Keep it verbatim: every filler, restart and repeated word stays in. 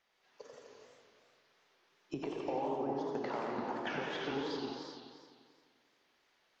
He could always become crystals.